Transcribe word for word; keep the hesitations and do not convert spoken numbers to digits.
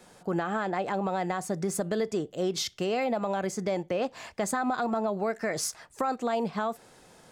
Kunahan ay ang mga nasa disability aged care na mga residente kasama ang mga workers, frontline health